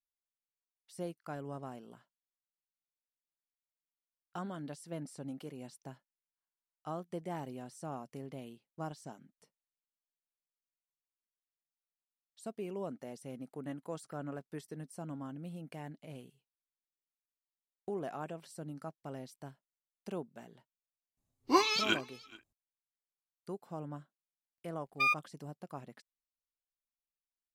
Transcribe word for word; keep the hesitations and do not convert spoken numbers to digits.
Seikkailua vailla. Amanda Svenssonin kirjasta Allt det där jag sa till dig var sant. Sopii luonteeseeni, kun en koskaan ole pystynyt sanomaan mihinkään ei. Ulle Adolfssonin kappaleesta Trubbel. Prologi. Tukholma, elokuu kaksituhattakahdeksan.